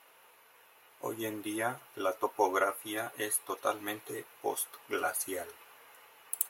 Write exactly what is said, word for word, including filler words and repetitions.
Hoy en día, la topografía es totalmente postglacial.